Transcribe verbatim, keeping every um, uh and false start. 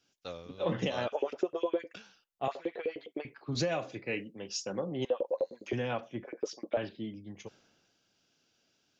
Doğru. Yani Orta Doğu ve Afrika'ya gitmek, Kuzey Afrika'ya gitmek istemem. Yine Güney Afrika kısmı belki ilginç olur.